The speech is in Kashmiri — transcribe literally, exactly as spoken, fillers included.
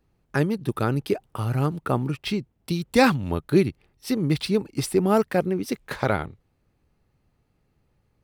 امہ دکانٕکۍ آرام کمرٕ چھ تیٖتیٛاہ مٔکٕرۍ ز مےٚ چھ یم استعمال کرنہٕ وز کھران۔